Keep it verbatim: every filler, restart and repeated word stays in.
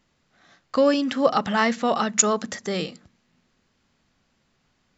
Going to apply for a job today.